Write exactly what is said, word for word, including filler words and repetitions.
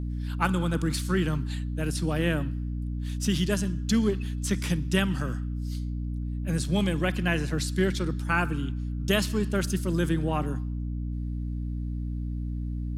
I'm the one that brings freedom. That is who I am. See, he doesn't do it to condemn her. And this woman recognizes her spiritual depravity, desperately thirsty for living water.